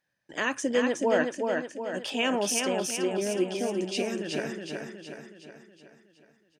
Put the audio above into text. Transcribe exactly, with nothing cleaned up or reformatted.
An accident, accident at work. At work. A camel, camel stamp nearly killed the janitor.